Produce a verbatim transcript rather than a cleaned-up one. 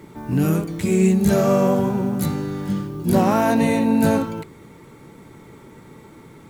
Nookie no, nani nookie.